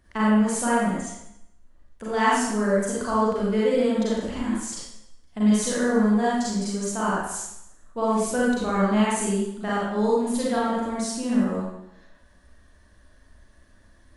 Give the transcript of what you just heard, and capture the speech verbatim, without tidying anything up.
Adam was silent. The last words had called up a vivid image of the past, and Mister Irwin left him to his thoughts, while he spoke to Bartle Massey about old Mister Donnithorne's funeral.